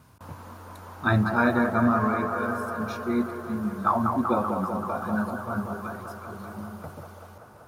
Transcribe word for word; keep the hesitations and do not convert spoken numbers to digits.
Ein Teil der Gamma-Ray-Bursts entsteht im blauen Überriesen bei einer Supernova-Explosion.